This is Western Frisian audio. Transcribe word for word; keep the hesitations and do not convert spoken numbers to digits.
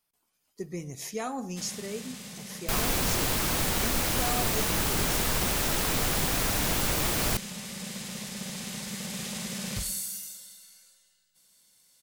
Der binne fjouwer wynstreken en fjouwer persinen en fjouwer wynprodusinten.